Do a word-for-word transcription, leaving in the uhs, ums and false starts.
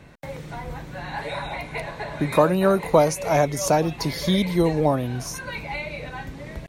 Regarding your request, I have decided to heed your warnings.